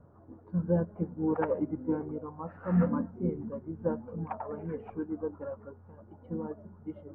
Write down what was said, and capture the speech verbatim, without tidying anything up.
tuzategura ibiganiro mpaka mu matsinda bizatuma abanyeshuri bagaragaza icyo bazi kuri Jenoside